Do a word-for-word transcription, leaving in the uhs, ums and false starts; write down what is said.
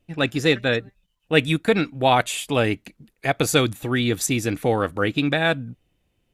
Like you say, the like you couldn't watch like episode three of season four of Breaking Bad